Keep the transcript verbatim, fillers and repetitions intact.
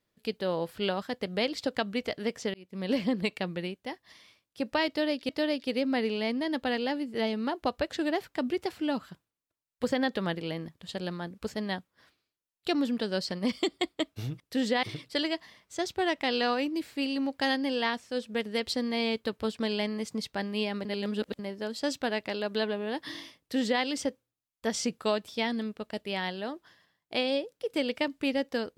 και το Φλόχα τεμπέλη στο Καμπρίτα, δεν ξέρω γιατί με λέγανε Καμπρίτα, και πάει τώρα και τώρα η κυρία Μαριλένα να παραλάβει δραιμά που απ' έξω γράφει Καμπρίτα Φλόχα. Πουθενά το Μαριλένα, το Σαλαμάνο, πουθενά. Και όμως μου το δώσανε. Mm-hmm. Του ζάει. Σου έλεγα, σας παρακαλώ, είναι οι φίλοι μου, κάνανε λάθος, μπερδέψανε το πώς με λένε στην Ισπανία, με να λέμε ζωπέν εδώ. Σας παρακαλώ, μπλα μπλα μπλα. Του ζάλισα τα σηκώτια, να μην πω κάτι άλλο. Ε, και τελικά πήρα το